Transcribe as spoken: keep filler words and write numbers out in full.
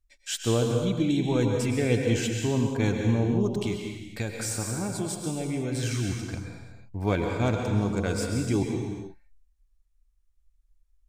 что от гибели его отделяет лишь тонкое дно лодки, как сразу становилось жутко. Вальхард много раз видел,